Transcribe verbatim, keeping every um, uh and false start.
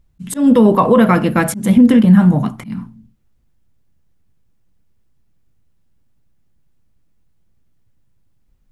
집중도가 오래 가기가 진짜 힘들긴 한 것 같아요.